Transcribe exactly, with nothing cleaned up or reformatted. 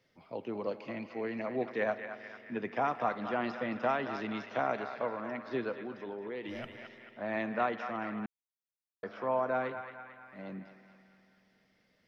I'll do what I can for you. Now, I walked out into the car park and James Fantasia's in his car just hovering around because he was at Woodville already. Yep. And they train Friday and